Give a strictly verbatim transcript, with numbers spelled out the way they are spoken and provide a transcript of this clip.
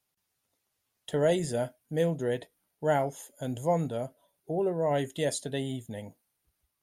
Teresa, Mildred, Ralph, and Vonda all arrived yesterday evening.